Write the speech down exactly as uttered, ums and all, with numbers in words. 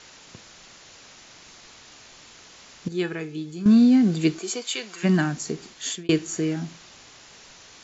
Евровидение две тысячи двенадцать, Швеция.